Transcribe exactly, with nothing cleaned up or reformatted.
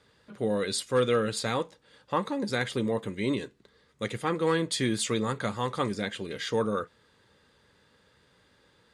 Singapore is further south. Hong Kong is actually more convenient. Like if I'm going to Sri Lanka, Hong Kong is actually a shorter